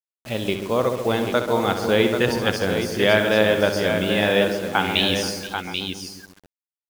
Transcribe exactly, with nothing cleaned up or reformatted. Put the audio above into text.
El licor cuenta con aceites esenciales de la semilla del anís. anís.